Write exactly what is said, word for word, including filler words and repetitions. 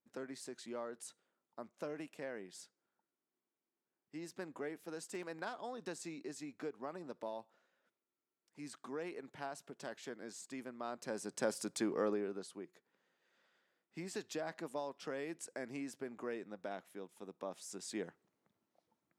thirty-six yards on thirty carries. He's been great for this team, and not only does he is he good running the ball, he's great in pass protection, as Steven Montez attested to earlier this week. He's a jack of all trades, and he's been great in the backfield for the Buffs this year.